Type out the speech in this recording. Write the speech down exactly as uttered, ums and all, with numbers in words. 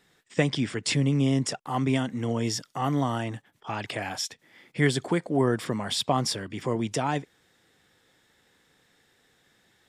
Thank you for tuning in to Ambient Noise Online Podcast. Here's a quick word from our sponsor before we dive